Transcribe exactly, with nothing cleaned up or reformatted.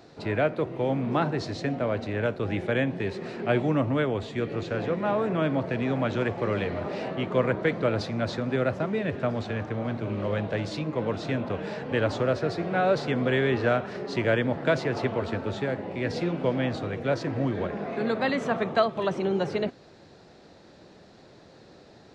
Bachilleratos con más de sesenta bachilleratos diferentes, algunos nuevos y otros ayornados, y no hemos tenido mayores problemas. Y con respecto a la asignación de horas también, estamos en este momento en un noventa y cinco por ciento de las horas asignadas y en breve ya llegaremos casi al cien por ciento, o sea que ha sido un comienzo de clases muy bueno. Los locales afectados por las inundaciones